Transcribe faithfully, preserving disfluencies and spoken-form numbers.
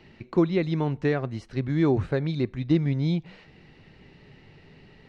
Les colis alimentaires distribués aux familles les plus démunies